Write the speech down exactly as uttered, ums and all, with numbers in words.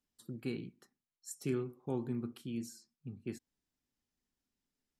the gate, still holding the keys in his